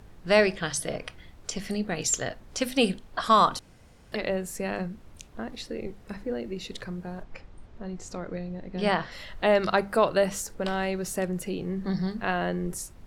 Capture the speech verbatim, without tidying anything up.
Very classic. Tiffany bracelet. Tiffany heart. It is, yeah. Actually, I feel like these should come back. I need to start wearing it again. Yeah. Um, I got this when I was seventeen, mm-hmm. and